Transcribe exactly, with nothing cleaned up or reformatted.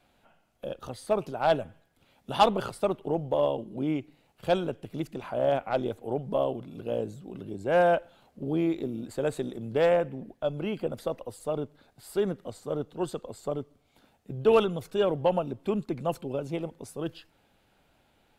خسرت العالم. الحرب خسرت اوروبا وخلت تكلفه الحياه عاليه في اوروبا، والغاز والغذاء وسلاسل الامداد، وامريكا نفسها اتاثرت، الصين اتاثرت، روسيا اتاثرت. الدول النفطيه ربما اللي بتنتج نفط وغاز هي اللي ما اتاثرتش.